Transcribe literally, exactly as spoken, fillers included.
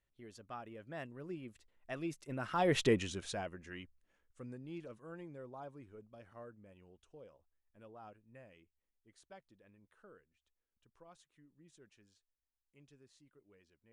Here's a body of men relieved, at least in the higher stages of savagery, from the need of earning their livelihood by hard manual toil, and allowed, nay, expected and encouraged, to prosecute researches into the secret ways of nature.